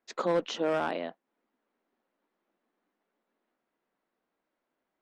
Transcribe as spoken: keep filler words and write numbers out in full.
It's called Choraya.